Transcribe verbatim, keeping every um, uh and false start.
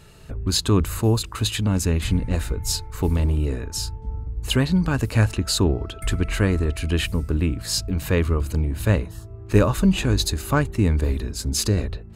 withstood forced Christianization efforts for many years. Threatened by the Catholic sword to betray their traditional beliefs in favor of the new faith, they often chose to fight the invaders instead.